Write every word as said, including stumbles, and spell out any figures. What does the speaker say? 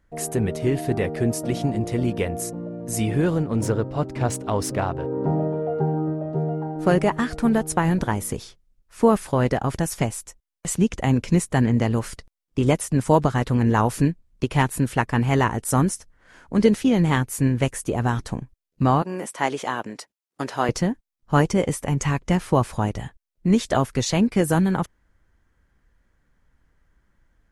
Texte mit Hilfe der künstlichen Intelligenz. Sie hören unsere Podcast-Ausgabe. Folge achthundertzweiunddreißig. Vorfreude auf das Fest. Es liegt ein Knistern in der Luft. Die letzten Vorbereitungen laufen, die Kerzen flackern heller als sonst und in vielen Herzen wächst die Erwartung. Morgen ist Heiligabend. Und heute? Heute ist ein Tag der Vorfreude. Nicht auf Geschenke, sondern auf